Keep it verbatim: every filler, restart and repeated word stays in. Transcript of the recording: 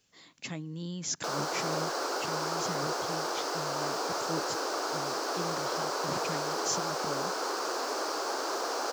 Chinese culture, Chinese heritage uh, food uh, in the heart of China, Singapore.